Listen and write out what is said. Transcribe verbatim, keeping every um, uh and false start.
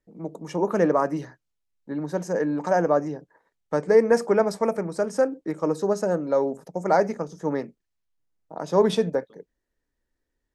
مك- مشوقه للي بعديها، للمسلسل الحلقه اللي بعديها. فتلاقي الناس كلها مسحوله في المسلسل، يخلصوه مثلا لو فتحوه في العادي يخلصوه في يومين، عشان هو بيشدك.